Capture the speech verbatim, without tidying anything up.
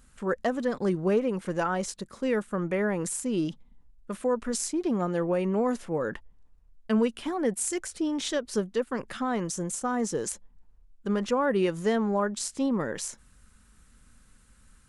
were evidently waiting for the ice to clear from Bering Sea before proceeding on their way northward, and we counted sixteen ships of different kinds and sizes, the majority of them large steamers.